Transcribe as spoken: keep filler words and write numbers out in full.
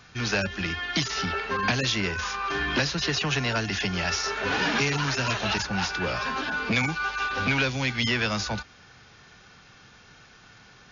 nous a appelés, ici, à l'A G F, l'Association Générale des Feignasses, et elle nous a raconté son histoire. Nous, nous l'avons aiguillé vers un centre